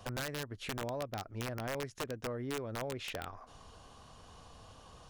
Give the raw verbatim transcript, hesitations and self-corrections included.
neither, but you know all about me, and I always did adore you and always shall.